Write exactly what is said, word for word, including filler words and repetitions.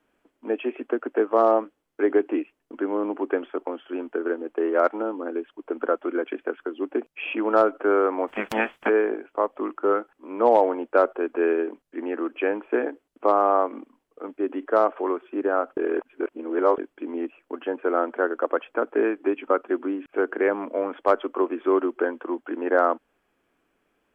necesită câteva pregătiri. În primul rând, nu putem să construim pe vreme de iarnă, mai ales cu temperaturile acestea scăzute. Și un alt motiv este faptul că noua unitate de primiri urgențe va împiedica folosirea de din Willow, de primiri urgențe la întreagă capacitate, deci va trebui să creăm un spațiu provizoriu pentru primirea